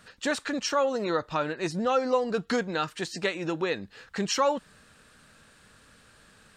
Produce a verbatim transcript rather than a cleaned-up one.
Just controlling your opponent is no longer good enough just to get you the win. Control